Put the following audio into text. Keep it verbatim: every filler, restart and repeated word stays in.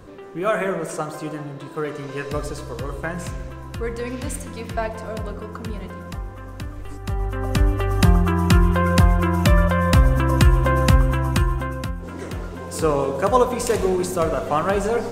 We are here with some students decorating gift boxes for orphans. We're doing this to give back to our local community. So a couple of weeks ago we started a fundraiser.